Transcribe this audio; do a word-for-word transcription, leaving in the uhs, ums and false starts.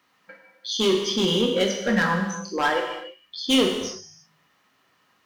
Q T is pronounced like cute.